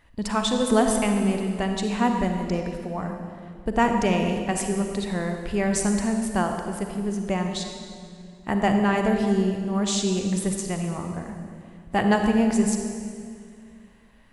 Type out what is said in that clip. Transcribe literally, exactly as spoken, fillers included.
Natasha was less animated than she had been the day before, but that day, as he looked at her, Pierre sometimes felt as if he was vanishing, and that neither he nor she existed any longer, that nothing existed